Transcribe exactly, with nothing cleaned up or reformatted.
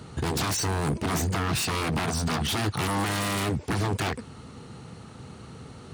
Czasy prezentują się bardzo dobrze, ale powiem tak,